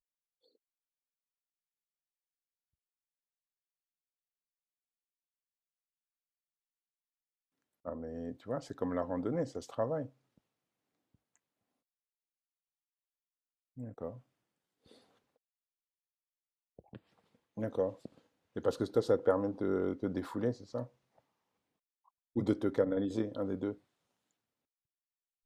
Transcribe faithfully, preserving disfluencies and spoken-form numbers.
Ah, mais tu vois, c'est comme la randonnée, ça se travaille. D'accord, d'accord. Et parce que toi, ça te permet de te défouler, c'est ça? Ou de te canaliser, un des deux.